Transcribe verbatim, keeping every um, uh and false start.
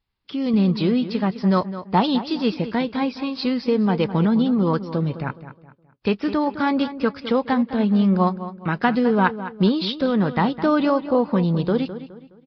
きゅうねんじゅういちがつの第一次世界大戦終戦までこの任務を務めた。鉄道管理局長官退任後、マカドゥは民主党の大統領候補ににどり